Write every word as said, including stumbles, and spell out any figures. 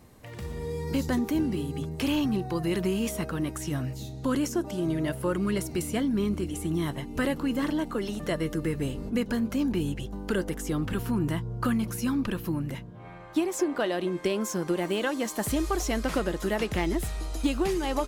Bepanthen Baby cree en el poder de esa conexión. Por eso tiene una fórmula especialmente diseñada para cuidar la colita de tu bebé. Bepanthen Baby. Protección profunda, conexión profunda. ¿Quieres un color intenso, duradero y hasta cien por ciento cobertura de canas? Llegó el nuevo